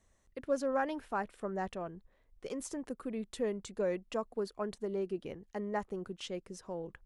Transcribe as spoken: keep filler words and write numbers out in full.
It was a running fight from that on. The instant the kudu turned to go, Jock was onto the leg again, and nothing could shake his hold.